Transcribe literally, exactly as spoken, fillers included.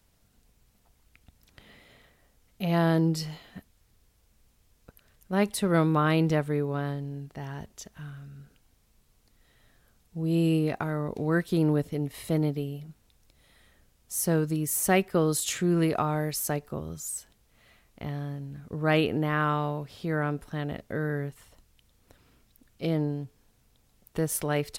And I'd like to remind everyone that um, we are working with infinity. So these cycles truly are cycles. And right now, here on planet Earth, in this lifetime,